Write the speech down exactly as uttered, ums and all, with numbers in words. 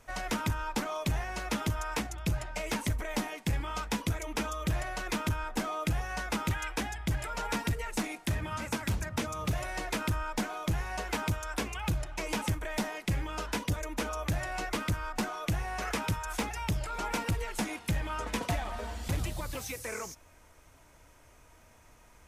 siete romp